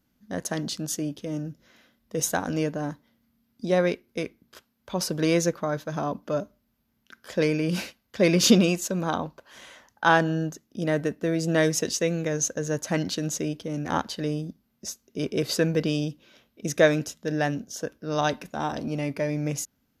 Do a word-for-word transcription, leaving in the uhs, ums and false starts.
attention seeking, this, that and the other. Yeah, it, it possibly is a cry for help, but clearly, clearly she needs some help. And, you know, that there is no such thing as, as attention seeking. Actually, if somebody is going to the lengths like that, you know, going missing,